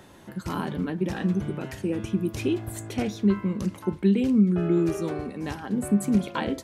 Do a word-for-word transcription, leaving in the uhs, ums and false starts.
gerade mal wieder ein Buch über Kreativitätstechniken und Problemlösungen in der Hand. Es ist ein ziemlich alt,